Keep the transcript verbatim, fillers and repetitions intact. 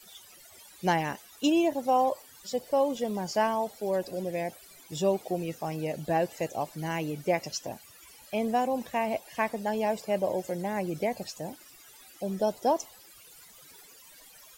Nou ja, in ieder geval, ze kozen massaal voor het onderwerp zo kom je van je buikvet af na je dertigste. En waarom ga, ga ik het nou juist hebben over na je dertigste? Omdat dat